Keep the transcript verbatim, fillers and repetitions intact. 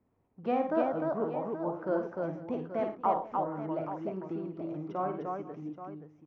Gather a group of workers and take them out for a relaxing day to enjoy the city.